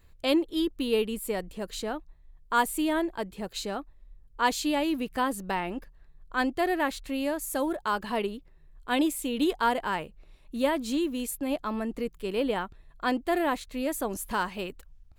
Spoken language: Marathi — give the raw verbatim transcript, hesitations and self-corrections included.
एनईपीएडीचे अध्यक्ष, आसियान अध्यक्ष, आशियाई विकास बँक, आंतरराष्ट्रीय सौर आघाडी आणि सीडीआरआय या जी वीसने आमंत्रित केलेल्या आंतरराष्ट्रीय संस्था आहेत.